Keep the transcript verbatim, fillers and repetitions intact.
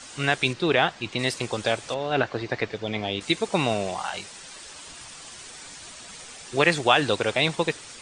una pintura y tienes que encontrar todas las cositas que te ponen ahí. Tipo como... Ay, Where's Waldo? Creo que hay un juego que